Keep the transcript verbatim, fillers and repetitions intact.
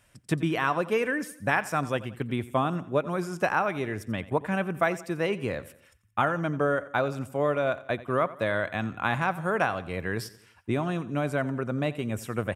To be alligators? That sounds like it could be fun. What noises do alligators make? What kind of advice do they give? I remember I was in Florida. I grew up there, and I have heard alligators. The only noise I remember them making is sort of a